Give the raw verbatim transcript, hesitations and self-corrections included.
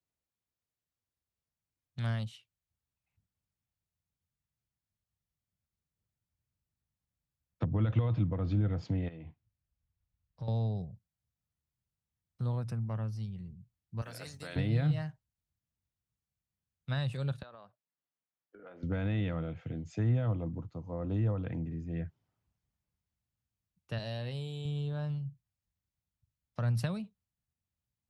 ماشي. طب بقول لك لغة البرازيل الرسمية ايه؟ أوه. لغة البرازيل. البرازيل دي اللي الاسبانية هي. ماشي، قول لي اختيارات. الاسبانية ولا الفرنسية ولا البرتغالية ولا الانجليزية؟ تقريبا فرنساوي.